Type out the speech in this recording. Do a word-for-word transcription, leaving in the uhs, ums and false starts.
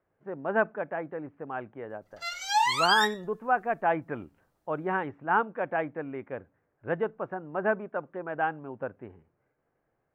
سے مذہب کا ٹائٹل استعمال کیا جاتا ہے، وہاں ہندوتوا کا ٹائٹل اور یہاں اسلام کا ٹائٹل لے کر رجت پسند مذہبی طبقے میدان میں اترتے ہیں۔